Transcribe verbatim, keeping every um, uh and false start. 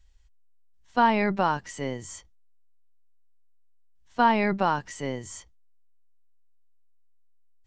Fireboxes. Fireboxes.